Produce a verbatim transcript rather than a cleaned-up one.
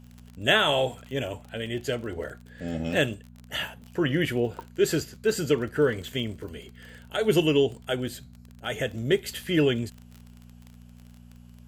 Now, you know, I mean, it's everywhere. Mm-hmm. And per usual, this is this is a recurring theme for me. I was a little, I was, I had mixed feelings